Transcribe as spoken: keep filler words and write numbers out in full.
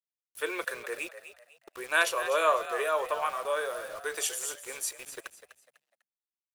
فيلم كان جريء وبيناقش قضايا جريئة، وطبعا قضايا قضية الشذوذ الجنسي دي فكرة